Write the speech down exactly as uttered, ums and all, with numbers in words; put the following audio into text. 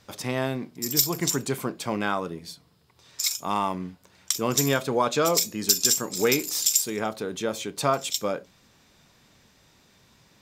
Left hand, you're just looking for different tonalities. Um, the only thing you have to watch out, these are different weights, so you have to adjust your touch, but